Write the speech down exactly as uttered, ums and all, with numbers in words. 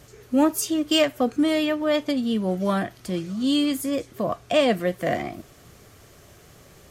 Once you get familiar with it, you will want to use it for everything.